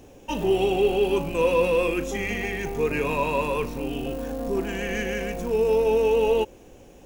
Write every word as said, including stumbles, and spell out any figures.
Холодно чи пряжу придет.